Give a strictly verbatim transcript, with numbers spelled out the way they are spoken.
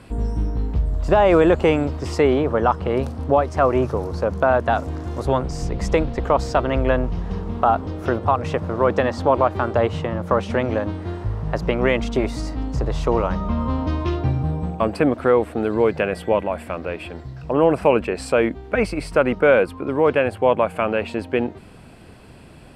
Today we're looking to see, if we're lucky, white-tailed eagles, a bird that was once extinct across southern England, but through the partnership of Roy Dennis Wildlife Foundation and Forestry England has been reintroduced to the shoreline. I'm Tim McCrill from the Roy Dennis Wildlife Foundation. I'm an ornithologist, so basically study birds, but the Roy Dennis Wildlife Foundation has been